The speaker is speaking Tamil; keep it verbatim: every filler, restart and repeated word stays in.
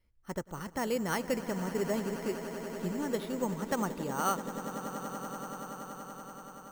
அத பார்த்தாலே நாய் கடித்த மாதிரி தான் இருக்கு. இன்னும் அந்த ஷூவை மாத்த மாட்டியா?